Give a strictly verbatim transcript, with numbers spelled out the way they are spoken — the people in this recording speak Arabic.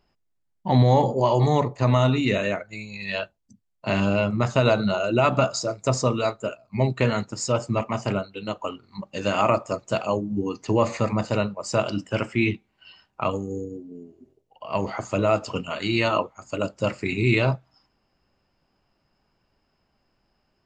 أمور وأمور كمالية يعني. آه، مثلا لا بأس أن تصل أنت، ممكن أن تستثمر مثلا لنقل، إذا أردت أنت، أو توفر مثلا وسائل ترفيه، أو أو حفلات غنائية أو حفلات ترفيهية.